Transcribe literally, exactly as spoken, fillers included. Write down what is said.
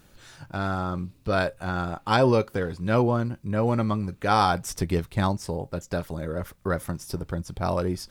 Um, but uh, I look, there is no one, no one among the gods to give counsel. That's definitely a ref- reference to the principalities.